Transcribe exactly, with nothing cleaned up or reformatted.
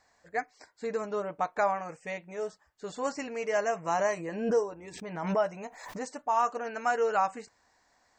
Okay, so இது வந்து ஒரு பக்காவான ஒரு ஃபேக் நியூஸ். ஸோ சோசியல் மீடியாவில் வர எந்த ஒரு நியூஸுமே நம்பாதீங்க. ஜஸ்ட் பார்க்குறோம் இந்த மாதிரி ஒரு ஆஃபீஸ்